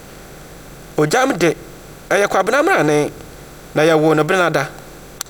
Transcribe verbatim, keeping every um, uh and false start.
Ogyam de ɛyɛ kwabena mrane na yɛwo no Brenada